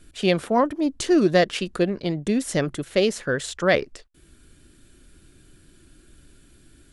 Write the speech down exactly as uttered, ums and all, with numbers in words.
She informed me, too, that she couldn't induce him to face her straight.